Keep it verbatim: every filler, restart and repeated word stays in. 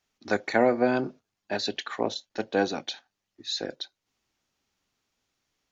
"The caravan as it crossed the desert," he said.